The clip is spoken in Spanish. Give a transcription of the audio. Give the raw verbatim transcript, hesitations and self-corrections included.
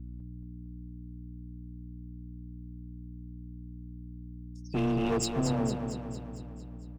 Sí, es un